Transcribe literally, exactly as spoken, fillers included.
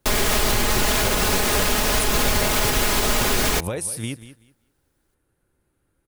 Весь світ